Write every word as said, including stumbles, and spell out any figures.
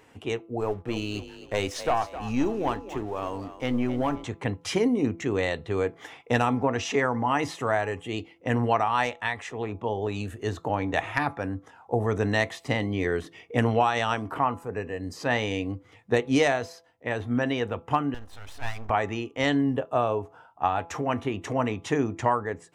It will be a stock you want to own and you want to continue to add to it. And I'm going to share my strategy and what I actually believe is going to happen over the next ten years and why I'm confident in saying that, yes, as many of the pundits are saying, by the end of uh, twenty twenty-two, targets